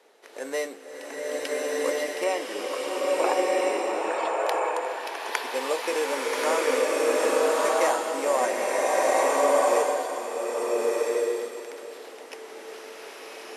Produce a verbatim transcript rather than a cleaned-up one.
And then what you can do is you can look at it in the sun and pick out the eye.